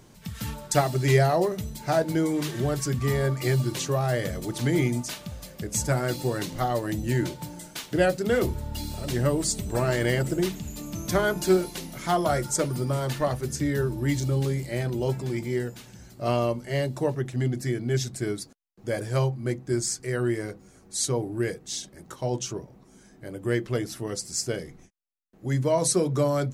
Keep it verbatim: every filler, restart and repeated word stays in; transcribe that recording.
Top of the hour, high noon once again in the triad, which means it's time for Empowering You. Good afternoon. I'm your host, Brian Anthony. Time to highlight some of the nonprofits here regionally and locally here um, and corporate community initiatives that help make this area so rich and cultural and a great place for us to stay. We've also gone